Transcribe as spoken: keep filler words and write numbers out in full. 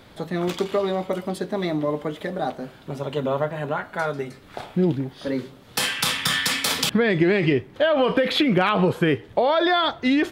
Só tem outro problema que pode acontecer também, a mola pode quebrar, tá? Mas se ela quebrar, ela vai carregar a cara dele. Meu Deus. Peraí. Vem aqui, vem aqui. Eu vou ter que xingar você. Olha isso